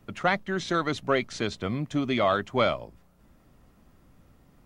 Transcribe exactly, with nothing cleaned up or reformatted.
the tractor service brake system to the R twelve.